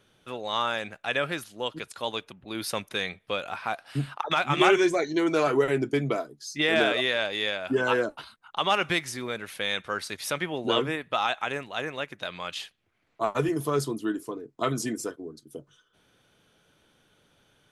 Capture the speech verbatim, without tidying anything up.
the line. I know his look. It's called like the blue something, but I, I'm, I'm you know, not. Like you know when they're like wearing the bin bags. Yeah, like, yeah, yeah, yeah, I, yeah. I'm not a big Zoolander fan personally. Some people love no. it, but I, I didn't. I didn't like it that much. I think the first one's really funny. I haven't seen the second one, to be fair.